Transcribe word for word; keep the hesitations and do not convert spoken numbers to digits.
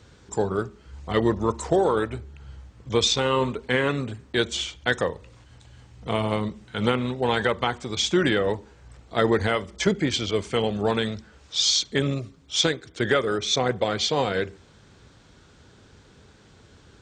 recorder, I would record the sound and its echo. Um, and then when I got back to the studio, I would have two pieces of film running in sync together, side by side.